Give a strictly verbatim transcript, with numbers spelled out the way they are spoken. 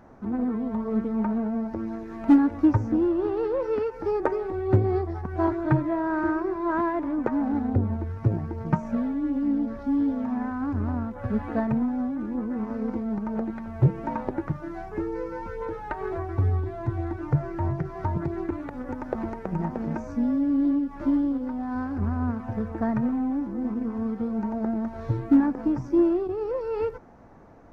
न किसी के दिल का करार हूँ, न किसी की आँख का नूर हूँ। न किसी की आँख का नूर हूँ, न किसी